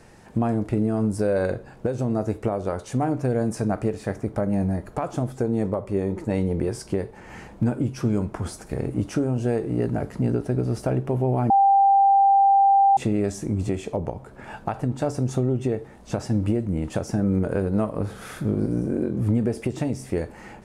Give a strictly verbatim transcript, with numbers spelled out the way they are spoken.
mają pieniądze, leżą na tych plażach, trzymają te ręce na piersiach tych panienek, patrzą w te nieba piękne i niebieskie, no i czują pustkę i czują, że jednak nie do tego zostali powołani. Jest gdzieś obok. A tymczasem są ludzie czasem biedni, czasem no, w niebezpieczeństwie,